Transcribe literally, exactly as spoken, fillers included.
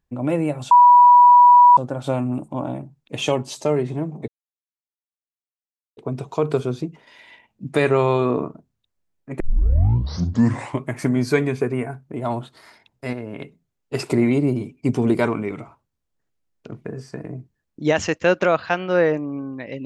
comedia, otras son eh, short stories, ¿no? Cuentos cortos o así. Pero futuro, ese, mi sueño sería, digamos, eh, escribir y, y publicar un libro. Entonces, eh, ¿Y has estado trabajando en, en